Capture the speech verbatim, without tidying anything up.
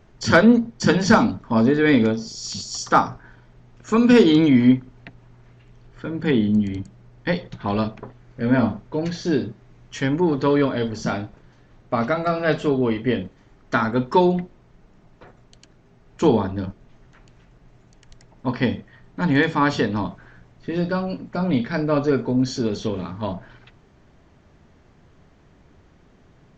乘乘上，好，在这边有个 star， 分配盈余，分配盈余，哎，好了，有没有公式全部都用 F 三， 把刚刚再做过一遍，打个勾，做完了。OK， 那你会发现哈，其实当当你看到这个公式的时候啦，哈。